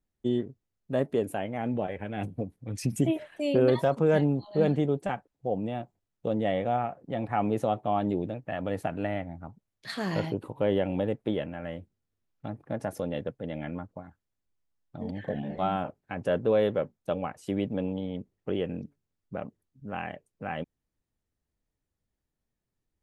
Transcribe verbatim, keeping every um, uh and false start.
ได้เปลี่ยนสายงานบ่อยขนาดผมจริงจริๆงคือๆน่าถ้าสนใจเพื่อนเพื่อนที่รู้จักผมเนี่ยส่วนใหญ่ก็ยังทำวิศวกรอยู่ตั้งแต่บริษัทแรกนะครับค่ก็คือเขาะก็ยังไม่ได้เปลี่ยนอะไรก็ก็จะส่วนใหญ่จะเป็นอย่างนั้นมากกว่าของผมว่าอาจจะด้วยแบบจังหวะชีวิตมันมีเปลี่ยนแบบหลายหลาย